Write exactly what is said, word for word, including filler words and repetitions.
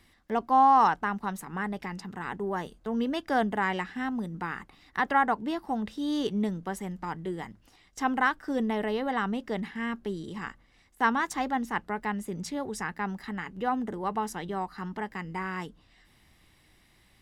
แล้วก็ตามความสามารถในการชำระด้วยตรงนี้ไม่เกินรายละ ห้าหมื่น บาทอัตราดอกเบี้ยคงที่ หนึ่งเปอร์เซ็นต์ ต่อเดือนชำระคืนในระยะเวลาไม่เกินห้าปีค่ะสามารถใช้บรรษัทประกันสินเชื่ออุตสาหกรรมขนาดย่อมหรือว่าบสย.ค้ำประกันได้